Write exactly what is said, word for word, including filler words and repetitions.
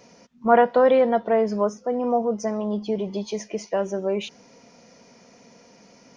Моратории на производство не могут заменить юридически связывающие